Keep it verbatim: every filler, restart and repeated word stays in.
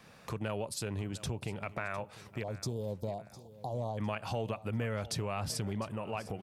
Cornel Watson, who was talking about the idea that A I might hold up the mirror to us and we might not like what